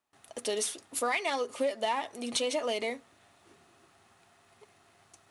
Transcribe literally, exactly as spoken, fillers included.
So just for right now, quit that. You can change that later.